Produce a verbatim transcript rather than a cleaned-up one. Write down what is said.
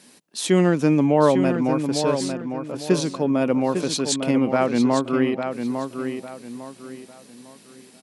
Sooner than the moral Sooner metamorphosis, the moral metamorphosis, a physical metamorphosis, a physical came metamorphosis about in Marguerite.